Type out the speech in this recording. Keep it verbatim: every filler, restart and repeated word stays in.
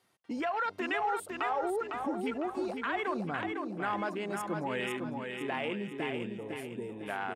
Y ahora tenemos, tenemos a un Oogie Boogie Iron Man. Iron Man. No, más bien es como, es como el, la élite de la